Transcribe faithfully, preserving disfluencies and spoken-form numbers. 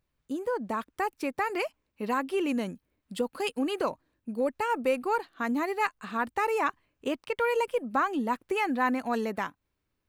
ᱤᱧ ᱫᱚ ᱰᱟᱠᱛᱟᱨ ᱪᱮᱛᱟᱱ ᱨᱮ ᱨᱟᱹᱜᱤ ᱞᱤᱱᱟᱹᱧ ᱡᱚᱠᱷᱮᱡ ᱩᱱᱤ ᱫᱚ ᱜᱚᱴᱟ ᱵᱮᱜᱚᱨ ᱦᱟᱱᱦᱟᱨᱤᱧᱟᱜ ᱦᱟᱨᱛᱟ ᱨᱮᱭᱟᱜ ᱮᱴᱠᱮᱴᱚᱬᱮ ᱞᱟᱹᱜᱤᱫ ᱵᱟᱝ ᱞᱟᱹᱠᱛᱤᱭᱟᱱ ᱨᱟᱱᱮ ᱚᱞ ᱞᱮᱫᱟ ᱾